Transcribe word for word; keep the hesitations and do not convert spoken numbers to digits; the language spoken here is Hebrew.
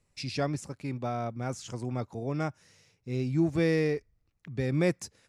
שישה משחקים מאז שחזרו מהקורונה. יובה באמת